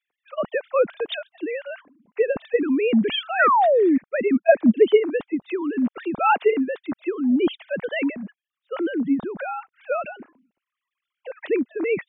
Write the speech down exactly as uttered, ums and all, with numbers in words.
Was der Volkswirtschaftslehre, der das Phänomen beschreibt, bei dem öffentliche Investitionen private Investitionen nicht verdrängen, sondern sie sogar fördern. Das klingt zunächst